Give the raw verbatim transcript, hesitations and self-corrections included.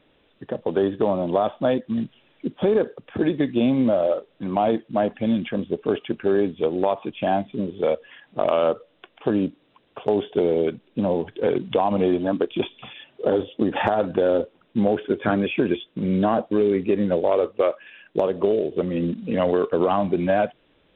a couple of days ago, and then last night. I mean, he played a, a pretty good game, uh, in my my opinion, in terms of the first two periods. Uh, lots of chances, uh, uh, pretty close to, you know, uh, dominating them, but just as we've had uh, most of the time this year, just not really getting a lot of uh, a lot of goals. I mean, you know, we're around the net.